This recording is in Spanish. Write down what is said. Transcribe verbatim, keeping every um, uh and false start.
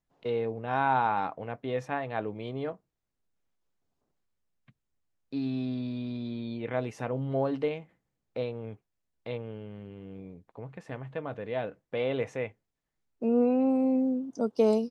eh, una, una pieza en aluminio y realizar un molde en, en, ¿cómo es que se llama este material? P L C. Mm, ok.